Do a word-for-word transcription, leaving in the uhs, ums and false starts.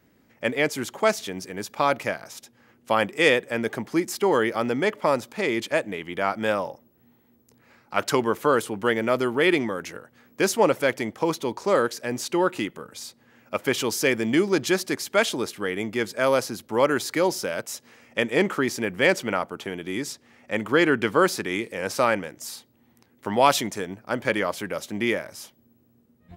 and answers questions in his podcast. Find it and the complete story on the MCPONs page at Navy dot mil. October first will bring another rating merger, this one affecting postal clerks and storekeepers. Officials say the new logistics specialist rating gives L S's broader skill sets, an increase in advancement opportunities, and greater diversity in assignments. From Washington, I'm Petty Officer Dustin Diaz.